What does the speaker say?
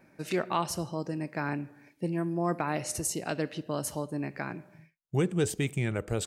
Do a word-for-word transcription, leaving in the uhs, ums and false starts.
If you're also holding a gun, then you're more biased to see other people as holding a gun. Witt was speaking at a press